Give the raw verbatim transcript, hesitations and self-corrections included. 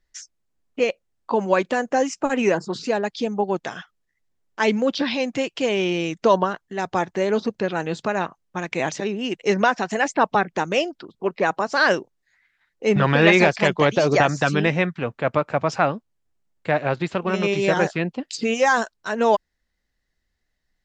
Que como hay tanta disparidad social aquí en Bogotá, hay mucha gente que toma la parte de los subterráneos para, para quedarse a vivir. Es más, hacen hasta apartamentos, porque ha pasado No en, me en las digas, que, acuérdate- dam- alcantarillas, dame un ¿sí? ejemplo. ¿Qué ha, pa- qué ha pasado? ¿Qué ha- ¿Has visto alguna Eh, noticia ah, reciente? sí, ah, ah, no,